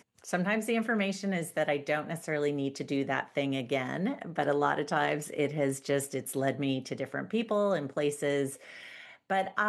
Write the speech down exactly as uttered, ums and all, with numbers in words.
Sometimes the information is that I don't necessarily need to do that thing again, but a lot of times it has just, it's led me to different people and places. But